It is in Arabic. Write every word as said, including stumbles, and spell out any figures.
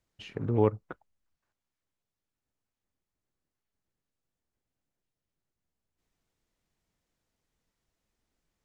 ماشي، دور.